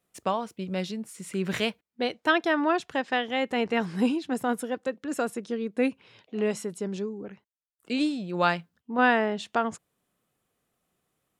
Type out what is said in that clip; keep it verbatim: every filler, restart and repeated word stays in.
se passe, puis imagine si c'est vrai. Bien, tant qu'à moi, je préférerais être internée. Je me sentirais peut-être plus en sécurité le septième jour. Hi, ouais. Moi, je pense